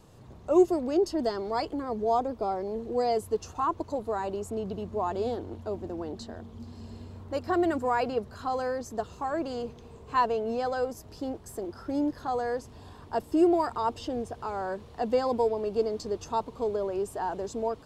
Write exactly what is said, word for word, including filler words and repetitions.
overwinter them right in our water garden, whereas the tropical varieties need to be brought in over the winter. They come in a variety of colors, the hardy having yellows, pinks, and cream colors. A few more options are available when we get into the tropical lilies. Uh, there's more